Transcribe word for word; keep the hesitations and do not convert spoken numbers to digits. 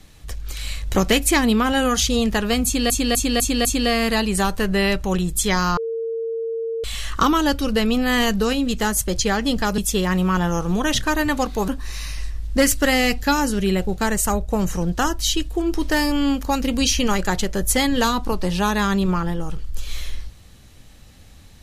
protecția animalelor și intervențiile realizate de poliția. Am alături de mine doi invitați speciali din cadrul Poliției Animalelor Mureș care ne vor povesti despre cazurile cu care s-au confruntat și cum putem contribui și noi ca cetățeni la protejarea animalelor.